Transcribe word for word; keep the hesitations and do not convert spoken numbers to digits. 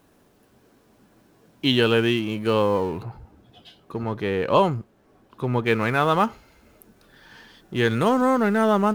Y yo le digo, como que, oh, como que no hay nada más. Y él, no, no, no hay nada más.